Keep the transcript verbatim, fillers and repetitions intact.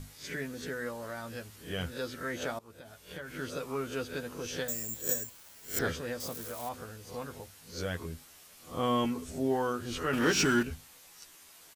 screen material around him. Yeah. He does a great job with that. Characters that would have just been a cliche instead sure. actually have something to offer, and it's wonderful. Exactly. Um, for his friend Richard,